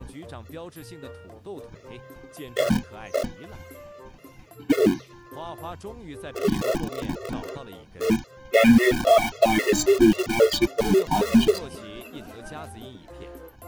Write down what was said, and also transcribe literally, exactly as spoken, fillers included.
局长标志性的土豆腿，简直可爱极了。花花终于在屁股后面找到了一根。这个欢天做起，引得夹子音一片。